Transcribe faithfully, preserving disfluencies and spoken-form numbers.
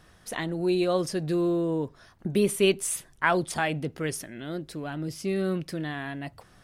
And we also do visits outside the prison, no? To a museum, to an